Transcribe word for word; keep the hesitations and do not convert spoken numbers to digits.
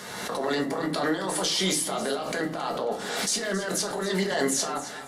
come l'impronta neofascista dell'attentato sia emersa con evidenza